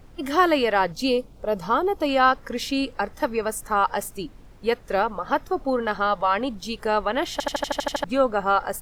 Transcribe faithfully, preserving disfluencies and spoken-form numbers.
मेघालयराज्ये प्रधानतया कृषि अर्थव्यवस्था अस्ति, यत्र महत्त्वपूर्णः वाणिज्यिक वनश् उद्योगः अस्ति।